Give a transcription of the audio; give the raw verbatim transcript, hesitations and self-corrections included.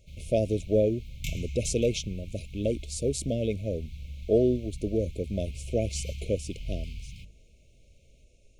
The father's woe and the desolation of that late so smiling home, all was the work of my thrice accursed hands.